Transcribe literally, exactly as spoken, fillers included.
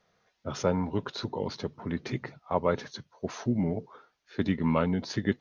Nach seinem Rückzug aus der Politik arbeitete Profumo für die gemeinnützige